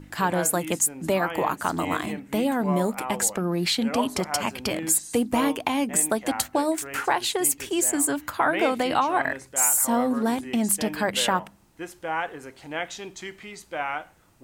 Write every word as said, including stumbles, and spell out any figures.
avocados like it's their guac on the line. They are milk expiration date detectives. They bag eggs like the twelve precious pieces of cargo they are. So let Instacart shop. This bat is a connection two-piece bat